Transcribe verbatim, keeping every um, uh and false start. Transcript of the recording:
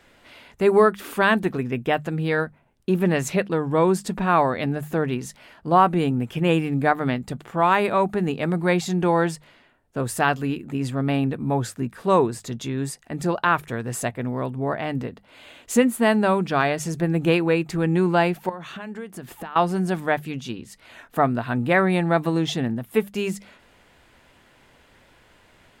They worked frantically to get them here, even as Hitler rose to power in the thirties, lobbying the Canadian government to pry open the immigration doors, though sadly these remained mostly closed to Jews until after the Second World War ended. Since then, though, Jayas has been the gateway to a new life for hundreds of thousands of refugees, from the Hungarian Revolution in the fifties